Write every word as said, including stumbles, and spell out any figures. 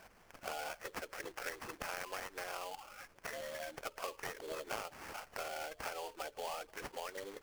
Uh, it's a pretty crazy time right now, and appropriately enough, the title of my blog this morning